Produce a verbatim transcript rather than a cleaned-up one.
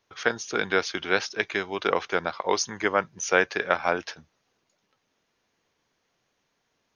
Fenster in der Südwestecke wurde auf der nach außen gewandten Seite erhalten.